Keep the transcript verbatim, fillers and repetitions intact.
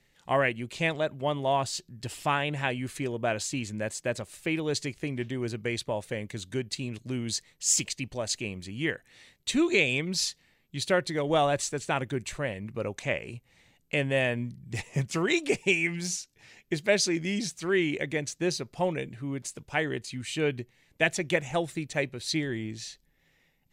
all right, you can't let one loss define how you feel about a season. That's that's a fatalistic thing to do as a baseball fan because good teams lose sixty-plus games a year. Two games, you start to go, well, that's that's not a good trend, but okay. And then three games, especially these three against this opponent, who it's the Pirates, you should, that's a get healthy type of series.